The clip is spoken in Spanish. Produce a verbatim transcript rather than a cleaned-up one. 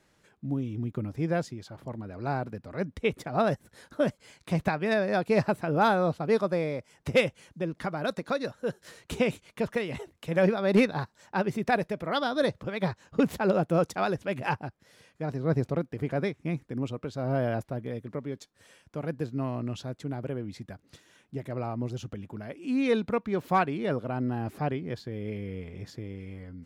muy, muy conocidas, y esa forma de hablar de Torrente, chavales, que también veo aquí a saludar a los amigos de, de, del camarote, coño, que, que os creían que no iba a venir a, a visitar este programa, hombre. Pues venga, un saludo a todos, chavales, venga. Gracias, gracias, Torrente, fíjate, ¿eh? Tenemos sorpresa hasta que, que el propio Torrentes no, nos ha hecho una breve visita, ya que hablábamos de su película. Y el propio Fari, el gran Fari, ese, ese